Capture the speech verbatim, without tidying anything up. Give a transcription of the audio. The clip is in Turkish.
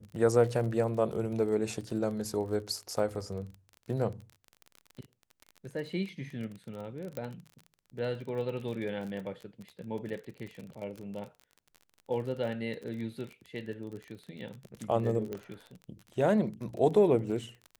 yazarken bir yandan önümde böyle şekillenmesi o web sayfasının. Bilmiyorum. Mesela şey hiç düşünür müsün abi? Ben birazcık oralara doğru yönelmeye başladım işte. Mobile application tarzında. Orada da hani user şeylerle uğraşıyorsun ya. Anladım. Uğraşıyorsun. Yani o da olabilir.